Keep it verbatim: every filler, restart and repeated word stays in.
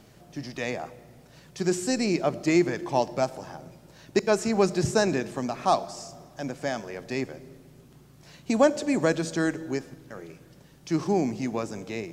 to Judea, to the city of David called Bethlehem, because he was descended from the house and the family of David. He went to be registered with Mary, to whom he was engaged.